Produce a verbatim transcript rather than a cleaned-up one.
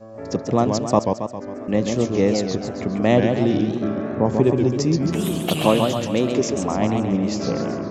The plant's natural gas could dramatically improve profitability, according to Jamaica's mining minister.